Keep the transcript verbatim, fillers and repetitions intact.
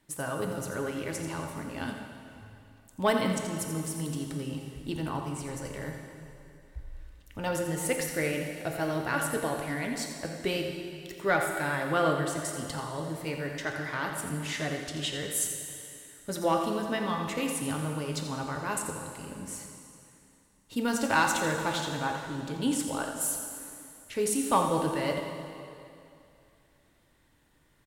though, in those early years in California. One instance moves me deeply, even all these years later. When I was in the sixth grade, a fellow basketball parent, a big, gruff guy, well over six feet tall, who favored trucker hats and shredded t-shirts, was walking with my mom, Tracy, on the way to one of our basketball games. He must have asked her a question about who Denise was. Tracy fumbled a bit,